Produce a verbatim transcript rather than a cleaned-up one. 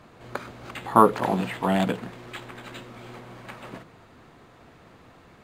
perk on this rabbit.